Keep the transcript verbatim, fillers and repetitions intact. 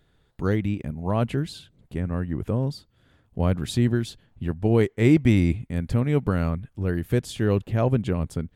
Brady and Rodgers. Can't argue with those. Wide receivers, your boy A B, Antonio Brown, Larry Fitzgerald, Calvin Johnson,